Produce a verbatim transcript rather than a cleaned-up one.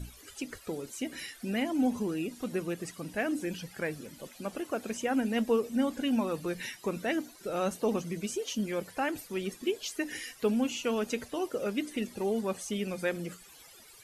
в тіктоці не могли подивитись контент з інших країн. Тобто, наприклад, росіяни не, бо, не отримали би контент з того ж бі бі сі чи Нью-Йорк Таймс в своїй стрічці, тому що TikTok відфільтровував всі іноземні